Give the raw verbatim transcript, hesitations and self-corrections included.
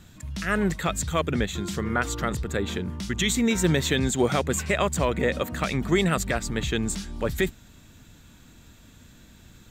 and cuts carbon emissions from mass transportation. Reducing these emissions will help us hit our target of cutting greenhouse gas emissions by fifty